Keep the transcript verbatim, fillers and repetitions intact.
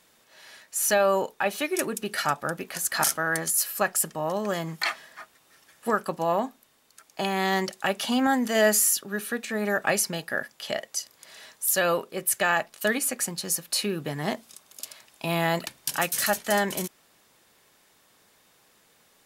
So I figured it would be copper because copper is flexible and workable. And I came on this refrigerator ice maker kit. So it's got thirty-six inches of tube in it, and I cut them in